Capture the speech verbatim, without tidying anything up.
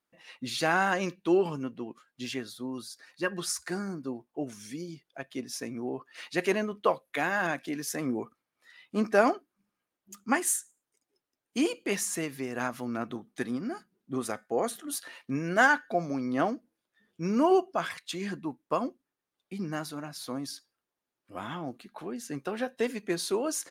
já em torno do, de Jesus, já buscando ouvir aquele Senhor, já querendo tocar aquele Senhor. Então, mas e perseveravam na doutrina dos apóstolos, na comunhão, no partir do pão e nas orações. Uau, que coisa! Então já teve pessoas